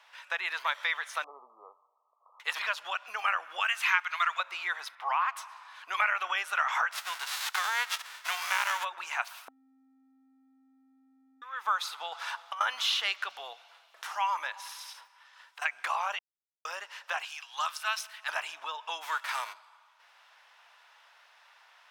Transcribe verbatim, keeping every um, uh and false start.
that it is my favorite Sunday of the year. It's because what, no matter what has happened, no matter what the year has brought, no matter the ways that our hearts feel discouraged, no matter what we have, irreversible, unshakable promise that God is good, that he loves us, and that he will overcome.